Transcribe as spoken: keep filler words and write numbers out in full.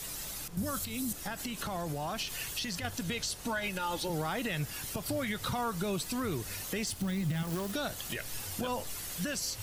working at the car wash. She's got the big spray nozzle, right? And before your car goes through, they spray it down real good. Yeah. Well, this